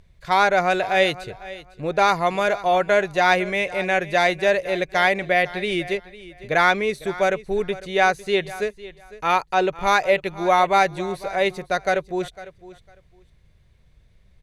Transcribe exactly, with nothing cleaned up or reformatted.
खा रहल अछि मुदा हमर ऑर्डर जाहिमे एनरजाईज़र एल्कालाइन बैटरीज, ग्रामी सुपरफूड चिया सीड्स आ अल्फ़ा एट गुआवा जूस अछि तकर पुष्टि।